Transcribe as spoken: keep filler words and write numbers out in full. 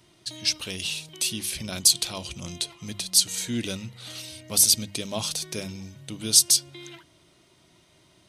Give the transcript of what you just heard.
Gespräch tief hineinzutauchen und mitzufühlen, was es mit dir macht, denn du wirst